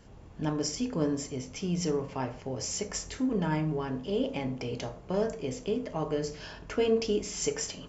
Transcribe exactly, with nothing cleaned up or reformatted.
Number sequence is T zero five four six two nine one A and date of birth is eighth August twenty sixteen.